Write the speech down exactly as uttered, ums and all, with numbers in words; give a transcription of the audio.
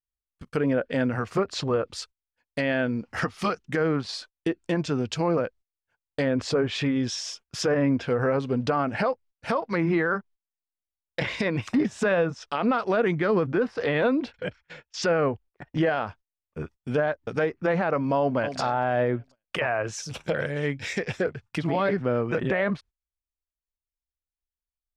putting it in, her foot slips and her foot goes into the toilet. And so she's saying to her husband, Don, help, help me here. And he says, I'm not letting go of this end. So yeah, that they, they had a moment. I guess. His wife, moment, the yeah. damn